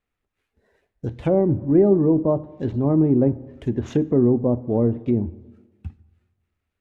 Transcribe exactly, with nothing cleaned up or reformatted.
The term "Real Robot" is normally linked to the Super Robot Wars game.